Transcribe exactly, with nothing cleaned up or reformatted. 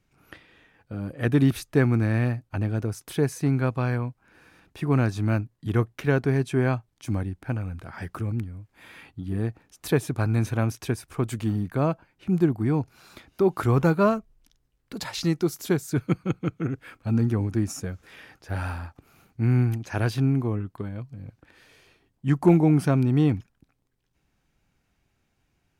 어, 애들 입시 때문에 아내가 더 스트레스인가 봐요. 피곤하지만 이렇게라도 해줘야 주말이 편안합니다. 아이, 그럼요. 이게 스트레스 받는 사람 스트레스 풀어주기가 힘들고요. 또 그러다가 또 자신이 또 스트레스를 받는 경우도 있어요. 자, 음, 잘하시는 걸 거예요. 예. 육공공삼 님이